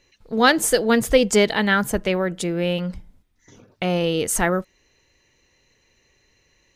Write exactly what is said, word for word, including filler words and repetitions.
once once they did announce that they were doing a cyber